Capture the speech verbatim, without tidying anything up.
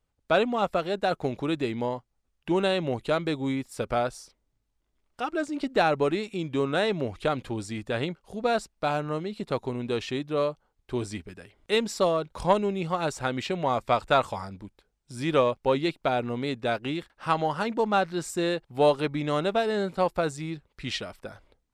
برای موفقیت در کنکور دیما دو نه محکم بگویید. سپس قبل از اینکه درباره این دو نه محکم توضیح دهیم، خوب است برنامه‌ای که تاکنون داشتید را توضیح بدهیم. امسال کانونی ها از همیشه موفق‌تر خواهند بود، زیرا با یک برنامه دقیق هماهنگ با مدرسه واقع بینانه و انعطاف پذیر پیش رفتند.